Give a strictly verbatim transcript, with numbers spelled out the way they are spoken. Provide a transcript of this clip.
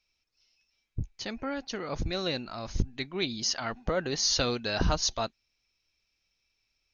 Temperatures of millions of degrees are produced through the hotspot.